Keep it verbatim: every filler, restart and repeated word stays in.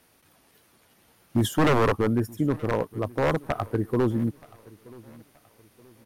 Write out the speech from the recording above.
Il suo lavoro clandestino però la porta a pericolosi impasti.